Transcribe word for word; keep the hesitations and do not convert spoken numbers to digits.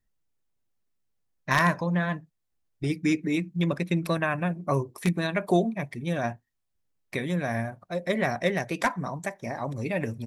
À, Conan, biết biết biết, nhưng mà cái phim Conan nó, ừ phim Conan nó cuốn nha, kiểu như là kiểu như là ấy, ấy là ấy là cái cách mà ông tác giả ông nghĩ ra được